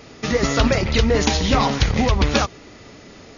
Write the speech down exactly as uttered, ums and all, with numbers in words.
This I make you miss, y'all. Whoever felt